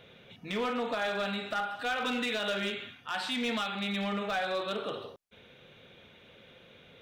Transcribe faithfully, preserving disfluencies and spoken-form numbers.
निवडणूक आयोगाने तात्काळ बंदी घालावी अशी मी मागणी निवडणूक आयोगाकडे करतो.